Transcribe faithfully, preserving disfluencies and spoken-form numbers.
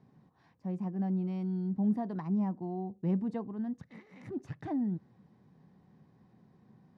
저희 작은 언니는 봉사도 많이 하고 외부적으로는 참 착한